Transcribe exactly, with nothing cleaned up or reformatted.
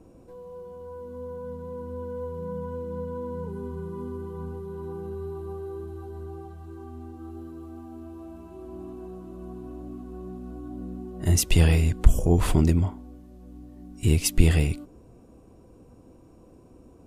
Inspirez profondément et expirez